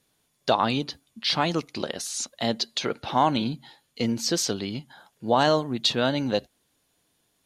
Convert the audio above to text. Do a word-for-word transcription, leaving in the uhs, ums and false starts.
died childless at Trapani in Sicily while returning that